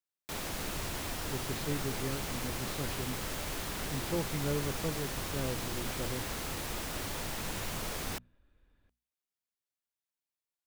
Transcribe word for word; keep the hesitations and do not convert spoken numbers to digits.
We'll proceed with the opening of the session and talking over public affairs with each other.